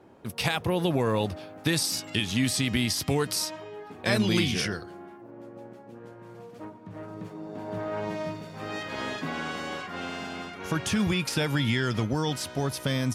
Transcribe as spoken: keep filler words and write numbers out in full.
capital of the world. This is U C B Sports and, and Leisure. Leisure. For two weeks every year, the world's sports fans